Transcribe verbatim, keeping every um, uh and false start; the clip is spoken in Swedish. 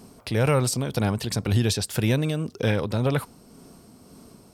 rörelserna utan även till exempel Hyresgästföreningen och den relationen